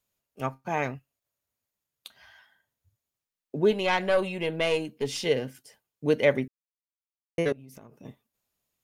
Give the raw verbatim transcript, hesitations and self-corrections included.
Okay. Whitney, I know you done made the shift with every tell you something.